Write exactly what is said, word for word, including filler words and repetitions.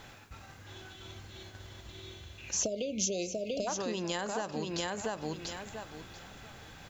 Салют, Джой. Салют, как Джой. Меня как зовут? Меня зовут.